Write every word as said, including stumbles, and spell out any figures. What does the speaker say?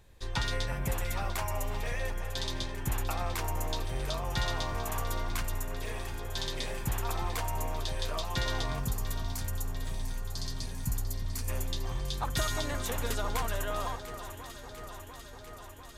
I'm talking to chickens, I want it all.